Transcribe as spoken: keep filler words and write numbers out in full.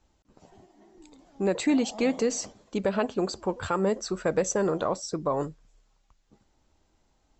Natürlich gilt es, die Behandlungsprogramme zu verbessern und auszubauen.